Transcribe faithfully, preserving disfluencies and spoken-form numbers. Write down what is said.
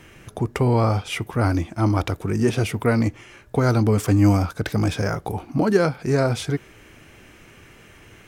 kutoa shukrani ama hata kurejesha shukrani kwa yale ambayo umefanyiwa katika maisha yako. Moja ya shirika